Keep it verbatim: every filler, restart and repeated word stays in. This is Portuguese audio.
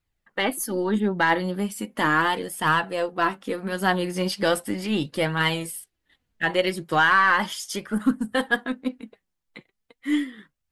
Pé sujo, bar universitário, sabe? É o bar que eu, meus amigos, a gente gosta de ir, que é mais cadeira de plástico.